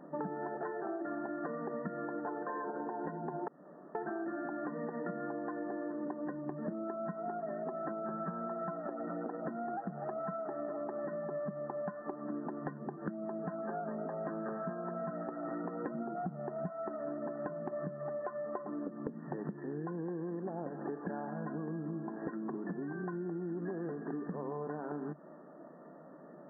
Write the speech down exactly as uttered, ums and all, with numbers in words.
Setelah setahun ku hidup orang